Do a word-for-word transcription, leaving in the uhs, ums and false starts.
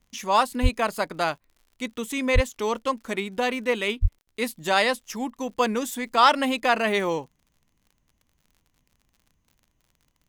ਵਿਸ਼ਵਾਸ ਨਹੀਂ ਕਰ ਸਕਦਾ ਕਿ ਤੁਸੀਂ ਮੇਰੇ ਸਟੋਰ ਤੋਂ ਖ਼ਰੀਦਦਾਰੀ ਦੇ ਲਈ ਇਸ ਜਾਇਜ਼ ਛੂਟ ਕੂਪਨ ਨੂੰ ਸਵੀਕਾਰ ਨਹੀਂ ਕਰ ਰਹੇ ਹੋ।